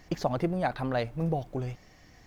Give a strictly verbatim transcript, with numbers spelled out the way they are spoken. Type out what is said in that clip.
อีกสองอาทิตย์มึงอยากทำอะไรมึงบอกกูเลย